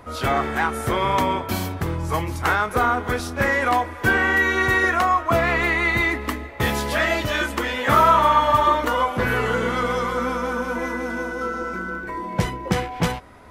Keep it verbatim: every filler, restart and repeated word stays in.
Your hassle, sometimes I wish they'd all fade away. It's changes we all go through.